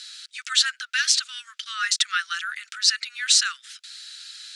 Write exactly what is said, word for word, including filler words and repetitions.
You present the best of all replies to my letter in presenting yourself.